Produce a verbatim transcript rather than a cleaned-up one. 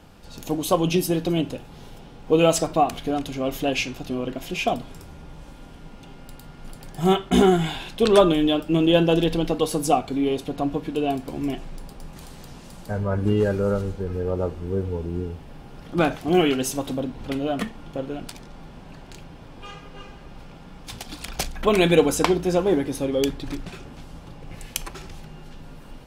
Se fa Gustavo Jeans direttamente poteva scappare, perché tanto c'era il flash, infatti mi avrei flashato. Tu là non devi andare direttamente addosso a Zac, devi aspettare un po' più di tempo con me. Eh ma lì allora mi prendeva da voi e morivo. Vabbè, almeno io avresti fatto per prendere tempo, perdere tempo. Poi non è vero, può essere pure te salvavi perché sto arrivando il T P.